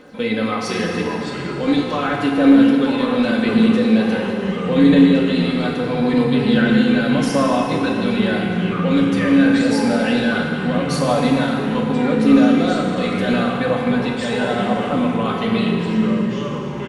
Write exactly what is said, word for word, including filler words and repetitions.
بين معصيتك، ومن طاعتك ما تبلغنا به جنتك، ومن اليقين ما تهون به علينا مصائب الدنيا، ومتعنا بأسماعنا وأبصارنا وقوتنا ما أبقيتنا برحمتك يا أرحم الراحمين.